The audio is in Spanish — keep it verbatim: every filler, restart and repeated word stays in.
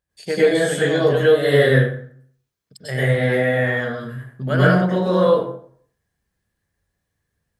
¿Qué pienso yo? Creo que, eh, bueno, un poco